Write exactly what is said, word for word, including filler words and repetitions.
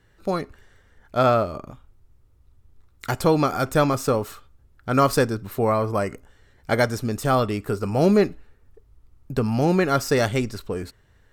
point, uh, I told my, I tell myself, I know I've said this before. I was like, I got this mentality because the moment, the moment I say I hate this place,